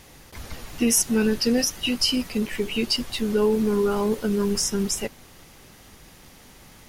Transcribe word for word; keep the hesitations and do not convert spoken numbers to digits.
This monotonous duty contributed to low morale among some sections.